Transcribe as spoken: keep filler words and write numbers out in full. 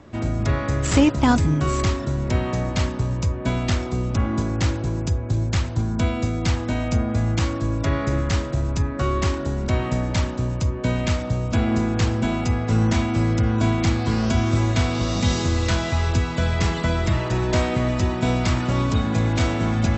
Save thousands.